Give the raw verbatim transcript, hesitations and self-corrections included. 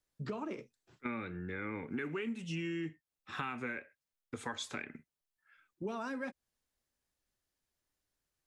got it. Oh, no. Now, when did you have it the first time? Well, I reckon